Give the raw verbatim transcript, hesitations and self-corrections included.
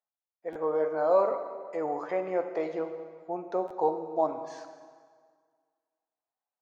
El gobernador Eugenio Tello junto con Mons.